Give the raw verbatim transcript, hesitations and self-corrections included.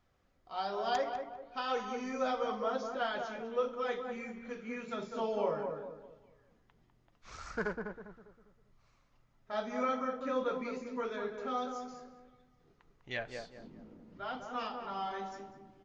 I like how you have a mustache. You look like you could use a sword. Have you ever killed a beast for their tusks? Yes. That's not nice.